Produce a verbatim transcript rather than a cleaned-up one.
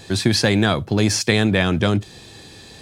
who say no. Police stand down, don't